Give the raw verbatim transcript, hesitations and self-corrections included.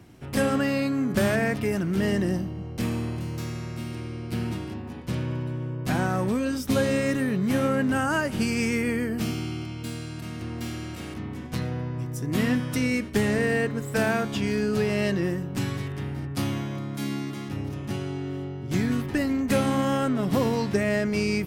Coming back in a minute. Hours later and you're not here. It's an empty bed without you in it. You've been gone the whole damn evening.